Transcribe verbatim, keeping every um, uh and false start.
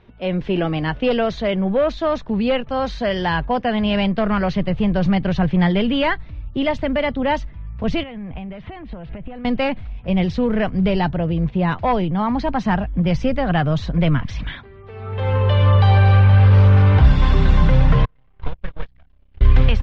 En Filomena, cielos eh, nubosos, cubiertos, eh, la cota de nieve en torno a los setecientos metros al final del día y las temperaturas pues siguen en descenso, especialmente en el sur de la provincia. Hoy no vamos a pasar de siete grados de máxima.